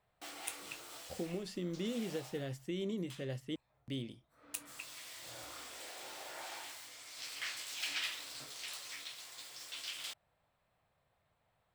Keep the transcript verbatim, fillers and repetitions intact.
Khumusi mbili za thelathini ni thelathini na mbili.